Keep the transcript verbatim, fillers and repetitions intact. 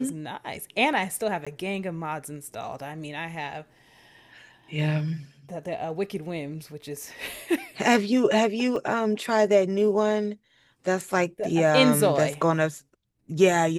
nice. And I still have a gang of mods installed. I mean, I have yeah the, the uh, Wicked Whims, which is have you have you um tried that new one that's like the, the um Inzoi. That's gonna yeah